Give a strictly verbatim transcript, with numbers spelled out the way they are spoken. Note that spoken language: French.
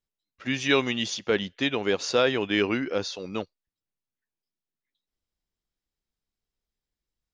Plusieurs municipalités dont Versailles ont des rues à son nom.